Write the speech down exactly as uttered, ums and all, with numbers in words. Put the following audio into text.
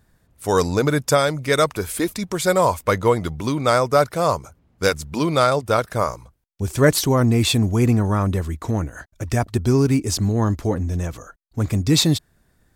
For a limited time, get up to fifty percent off by going to Blue Nile dot com. That's Blue Nile dot com. With threats to our nation waiting around every corner, adaptability is more important than ever. When conditions